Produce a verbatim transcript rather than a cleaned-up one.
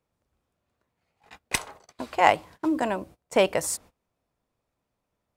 Okay, I'm going to take a